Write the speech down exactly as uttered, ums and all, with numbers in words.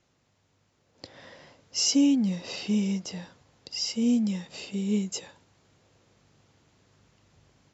сеня федя сеня федя